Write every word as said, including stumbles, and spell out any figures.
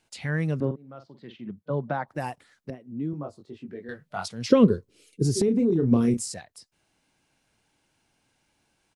tearing of the muscle tissue to build back that, that new muscle tissue bigger, faster, and stronger. It's the same thing with your mindset.